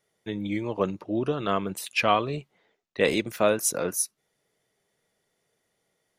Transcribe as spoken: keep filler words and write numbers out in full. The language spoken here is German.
einen jüngeren Bruder namens Charlie, der ebenfalls als